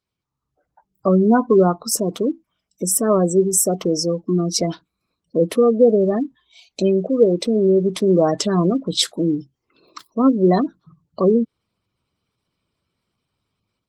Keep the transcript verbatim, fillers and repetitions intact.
Olunaku lwakusatu essaawa ziri ssatu ez'okumakya. Wetwogerera enkuba etonnya ebitundu ataano ku kikumi. Wabula oyu